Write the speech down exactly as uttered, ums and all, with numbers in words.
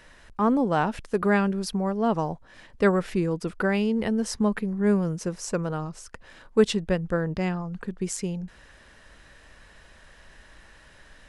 On the left, the ground was more level. There were fields of grain, and the smoking ruins of Semenovsk, which had been burned down, could be seen.